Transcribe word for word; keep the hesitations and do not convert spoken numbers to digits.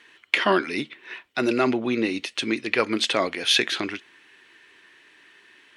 currently and the number we need to meet the government's target of six hundred.